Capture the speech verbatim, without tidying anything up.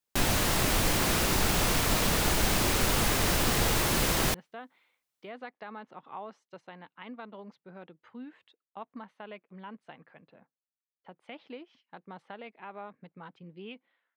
Minister, der sagt damals auch aus, dass seine Einwanderungsbehörde prüft, ob Marsalek im Land sein könnte. Tatsächlich hat Marsalek aber mit Martin W.